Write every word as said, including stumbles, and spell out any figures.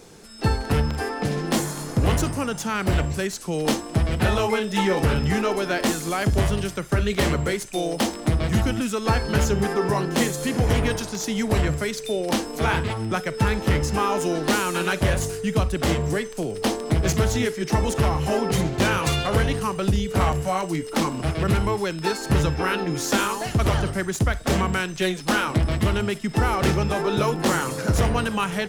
Once upon a time in a place called L O N D O, and you know where that is. Life wasn't just a friendly game of baseball. You could lose a life messing with the wrong kids. People eager just to see you when your face falls flat like a pancake, smiles all round. And I guess you got to be grateful, especially if your troubles can't hold you down. I really can't believe how far we've come. Remember when this was a brand new sound? I got to pay respect to my man James Brown. Gonna make you proud even though below ground. Someone in my head